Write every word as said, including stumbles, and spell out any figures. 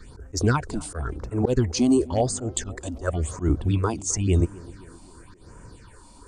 is not confirmed, and whether Ginny also took a devil fruit we might see in the